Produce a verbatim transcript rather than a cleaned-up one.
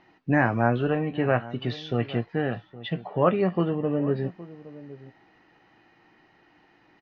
نه منظورم اینه که وقتی که ساکته چه کاری خودمون رو بندازیم